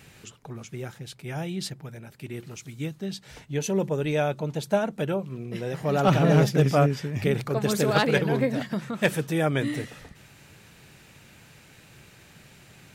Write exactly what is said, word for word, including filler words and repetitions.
Con los viajes que hay, se pueden adquirir los billetes. Yo solo podría contestar, pero le dejo al alcalde ah, sí, sí, sí. que conteste usuario, la pregunta. ¿No? Efectivamente.